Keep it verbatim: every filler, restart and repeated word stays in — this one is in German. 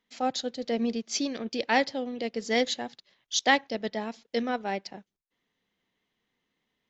Fortschritte der Medizin und die Alterung der Gesellschaft steigt der Bedarf immer weiter.